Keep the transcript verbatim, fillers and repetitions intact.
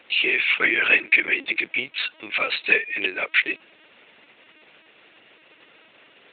Je früheren Gemeindegebiets umfasste einen Abschnitt